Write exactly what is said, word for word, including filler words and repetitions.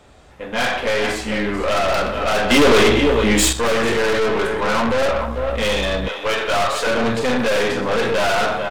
In that case, you uh, ideally you spray the area with Roundup and wait about seven to ten days and let it die.